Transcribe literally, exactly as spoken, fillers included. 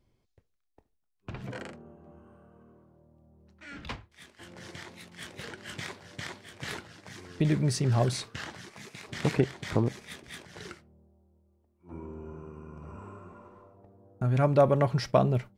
Ich bin übrigens im Haus. Okay, komme. Ja, wir haben da aber noch einen Spanner.